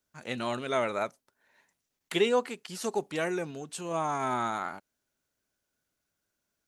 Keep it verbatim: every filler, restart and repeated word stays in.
Enorme, la verdad. Creo que quiso copiarle mucho a